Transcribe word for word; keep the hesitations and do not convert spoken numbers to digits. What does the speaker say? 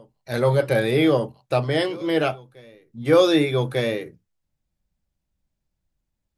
Es lo que te digo. También, mira, yo digo que